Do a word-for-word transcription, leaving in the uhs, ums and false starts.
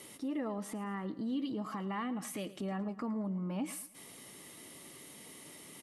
quiero, o sea, ir y ojalá, no sé, quedarme como un mes